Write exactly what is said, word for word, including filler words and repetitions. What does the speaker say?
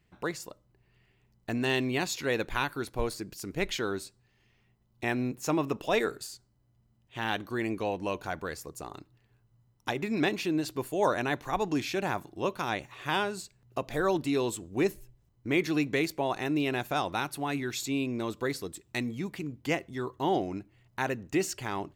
bracelet. And then yesterday, the Packers posted some pictures, and some of the players had green and gold Lokai bracelets on. I didn't mention this before, and I probably should have. Lokai has apparel deals with Major League Baseball and the N F L. That's why you're seeing those bracelets. And you can get your own at a discount